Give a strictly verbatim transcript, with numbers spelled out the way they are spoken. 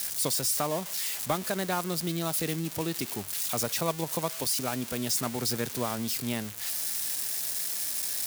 Co se stalo? Banka nedávno změnila firemní politiku a začala blokovat posílání peněz na burze virtuálních měn.